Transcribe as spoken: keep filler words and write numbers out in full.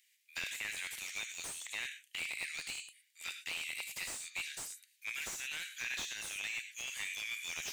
برخی از رفتارهای پاسخگر غیر ارادی و غیر اکتسابی هستند. مثلا پرش عضله پا هنگام وارد